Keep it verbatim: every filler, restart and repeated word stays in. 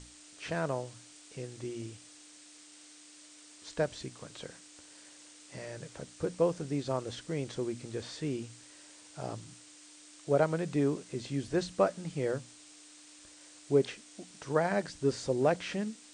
channel in the step sequencer. And if I put both of these on the screen so we can just see, um, what I'm going to do is use this button here, which drags the selection